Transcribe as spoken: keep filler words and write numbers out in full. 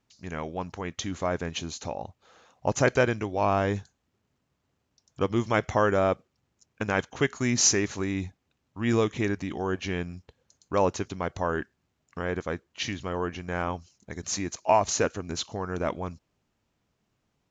you know, one point two five inches tall. I'll type that into Y. It'll move my part up, and I've quickly, safely relocated the origin relative to my part, right? If I choose my origin now, I can see it's offset from this corner, that one